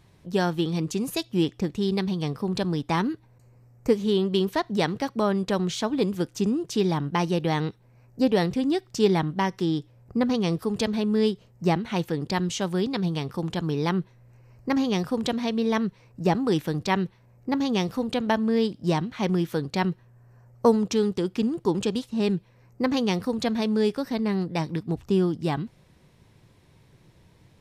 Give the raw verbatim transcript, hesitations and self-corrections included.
do Viện Hành Chính xét duyệt thực thi năm hai không một tám. Thực hiện biện pháp giảm carbon trong sáu lĩnh vực chính chia làm ba giai đoạn. Giai đoạn thứ nhất chia làm ba kỳ, năm hai không hai không giảm hai phần trăm so với năm hai không một lăm, năm hai không hai lăm giảm mười phần trăm, năm hai không ba không giảm hai mươi phần trăm. Ông Trương Tử Kính cũng cho biết thêm, năm hai không hai không có khả năng đạt được mục tiêu giảm